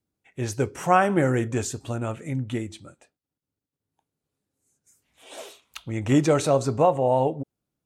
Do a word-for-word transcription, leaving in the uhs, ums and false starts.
is the primary discipline of engagement. We engage ourselves above all